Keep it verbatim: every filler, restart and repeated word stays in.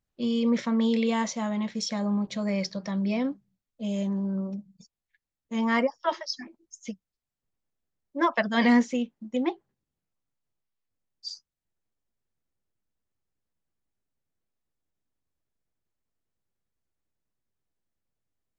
y mi familia se ha beneficiado mucho de esto también. En, en áreas profesionales, sí. No, perdona, sí, dime.